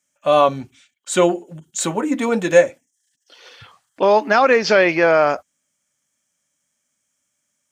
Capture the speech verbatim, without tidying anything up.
Um, so so what are you doing today? Well, nowadays I uh,